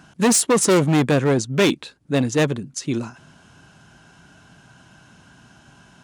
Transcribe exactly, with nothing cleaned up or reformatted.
This will serve me better as bait than as evidence, he laughed.